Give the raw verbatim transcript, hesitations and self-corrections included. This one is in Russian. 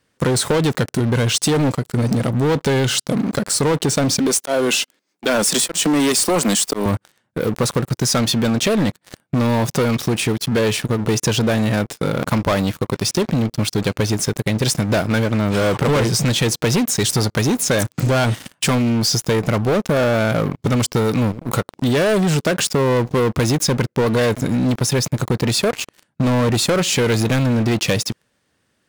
происходит, как ты выбираешь тему, как ты над ней работаешь, там, как сроки сам себе ставишь. Да, с ресерчами есть сложность, что поскольку ты сам себе начальник, но в твоем случае у тебя еще как бы есть ожидания от э, компании в какой-то степени, потому что у тебя позиция такая интересная. Да, наверное, надо пропозицию начать с позиции. Что за позиция? Да. В чем состоит работа? Потому что, ну, как я вижу так, что позиция предполагает непосредственно какой-то ресерч, но ресерч разделенный на две части.